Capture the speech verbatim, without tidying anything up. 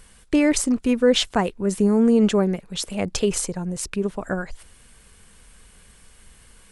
fierce and feverish fight was the only enjoyment which they had tasted on this beautiful earth.